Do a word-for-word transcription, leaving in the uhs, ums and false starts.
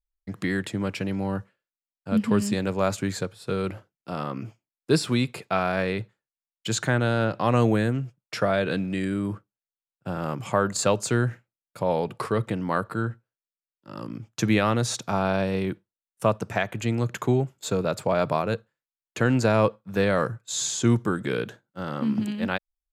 drink beer too much anymore uh, mm-hmm. towards the end of last week's episode. Um, this week, I just kind of on a whim tried a new um, hard seltzer called Crook and Marker. Um, to be honest, I thought the packaging looked cool, so that's why I bought it. Turns out they are super good. Um, mm-hmm. And I